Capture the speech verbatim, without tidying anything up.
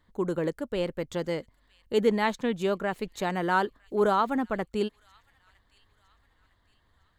குடுகளுக்கு பெயர் பெற்றது. இது நேஷனல் ஜியோகிராஃபிக் சேனலால் ஒரு ஆவணப்படத்தில்